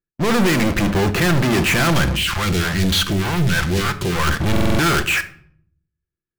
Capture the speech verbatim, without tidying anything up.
Motivating people can be a challenge, whether in school, at work, or in church.